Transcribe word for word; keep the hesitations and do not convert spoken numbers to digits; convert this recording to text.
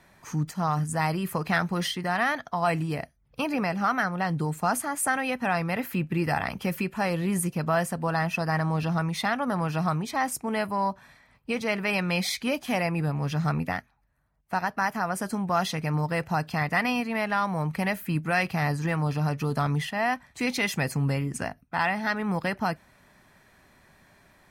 کوتاه، ظریف و کم پشتی دارن عالیه. این ریمل ها معمولا دو فاز هستن و یه پرایمر فیبری دارن که فیبرهای ریزی که باعث بلند شدن موجه ها میشن رو به موجه ها میچسبونه و یه جلوه مشکی کرمی به موجه ها میدن. فقط باید حواستون باشه که موقع پاک کردن این ریمل ها ممکنه فیبرایی که از روی موجه ها جدا میشه توی چشمتون بریزه. برای همین موقع پاک